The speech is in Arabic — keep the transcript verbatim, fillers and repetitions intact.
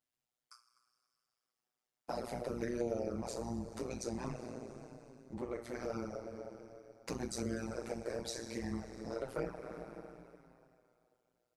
عارف انت اللي هي مثلا طلعت زمان، بيقول لك فيها طلعت زمان قتلت أيام سكين، عارفها؟